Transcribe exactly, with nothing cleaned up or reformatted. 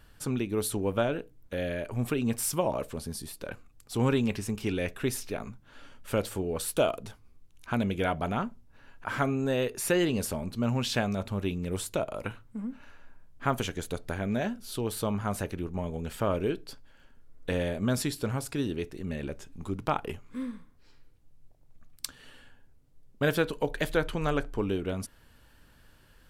som ligger och sover. Eh, hon får inget svar från sin syster. Så hon ringer till sin kille Christian för att få stöd. Han är med grabbarna. Han eh, säger inget sånt, men hon känner att hon ringer och stör. Mm. Han försöker stötta henne, så som han säkert gjort många gånger förut. Eh, men systern har skrivit i mejlet goodbye. Mm. Men efter att, och efter att hon har lagt på luren